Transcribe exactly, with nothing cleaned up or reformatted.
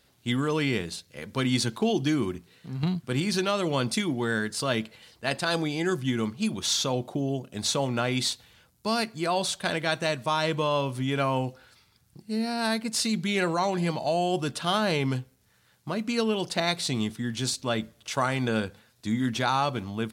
He really is. But he's a cool dude. Mm-hmm. But he's another one, too, where it's like that time we interviewed him, he was so cool and so nice. But you also kind of got that vibe of, you know, yeah, I could see being around him all the time might be a little taxing if you're just like trying to do your job and live